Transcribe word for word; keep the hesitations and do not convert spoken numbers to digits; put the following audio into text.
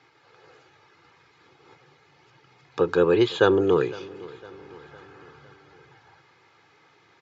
Поговори со мной.